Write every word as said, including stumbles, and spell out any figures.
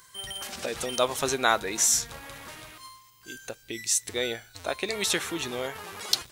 Tá, então não dá pra fazer nada, é isso. Eita, pega estranha. Tá aquele mister Food, não é?